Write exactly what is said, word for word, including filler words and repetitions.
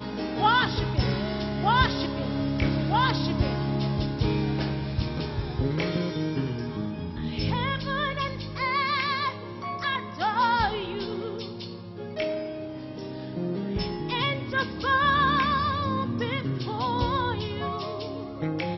Worship Him. Worship Him. Worship Him. Heaven and earth adore you. Angels bow before you.